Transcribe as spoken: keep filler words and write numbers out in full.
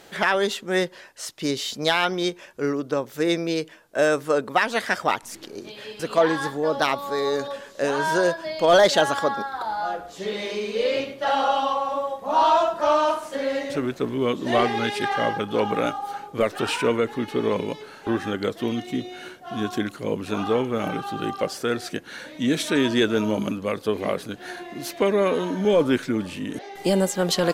Jechałyśmy z pieśniami ludowymi w Gwarze Chachłackiej, z okolic Włodawy, z Polesia Zachodniego. Żeby to było ładne, ciekawe, dobre, wartościowe, kulturowo. Różne gatunki, nie tylko obrzędowe, ale tutaj pasterskie. I jeszcze jest jeden moment bardzo ważny. Sporo młodych ludzi. Ja nazywam się